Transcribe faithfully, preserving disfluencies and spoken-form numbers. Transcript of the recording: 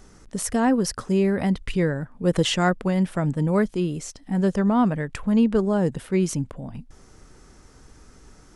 The sky was clear and pure, with a sharp wind from the northeast and the thermometer twenty below the freezing point.